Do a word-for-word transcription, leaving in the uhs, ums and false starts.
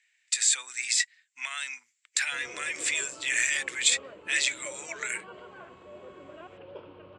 to sow these mind time minefields in your head, which, as you grow older,